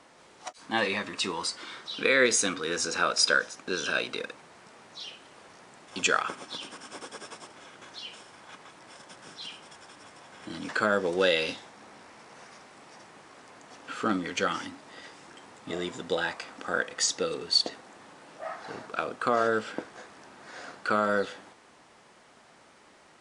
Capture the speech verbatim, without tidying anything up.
Now that you have your tools, very simply, this is how it starts. This is how you do it. You draw. And you carve away from your drawing. You leave the black part exposed. So I would carve, carve,